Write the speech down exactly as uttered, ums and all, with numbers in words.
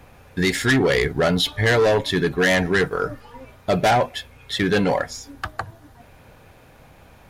The freeway runs parallel to the Grand River, about to the north.